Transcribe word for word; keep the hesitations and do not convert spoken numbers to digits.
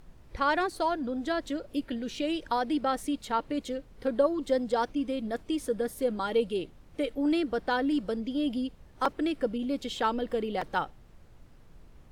ठारां सौ नुंजा च इक लुशेई आदिबासी छापे च थडोऊ जनजाति दे नत्ती सदस्य मारे गे ते उ'नें बताली बंदियें गी अपने कबीले च शामल करी लैता।